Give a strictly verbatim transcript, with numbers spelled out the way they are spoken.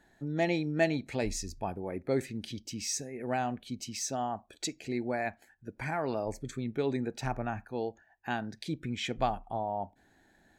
Many, many places, by the way, both in Kitisar, around Kitisar, particularly where the parallels between building the tabernacle and keeping Shabbat are